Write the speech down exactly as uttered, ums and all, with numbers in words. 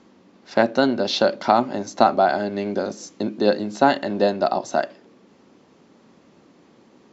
Fasten the shirt cuff and start by ironing the in the inside and then the outside.